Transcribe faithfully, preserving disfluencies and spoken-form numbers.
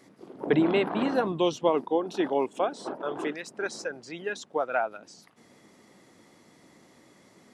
Primer pis amb dos balcons i golfes, amb finestres senzilles quadrades.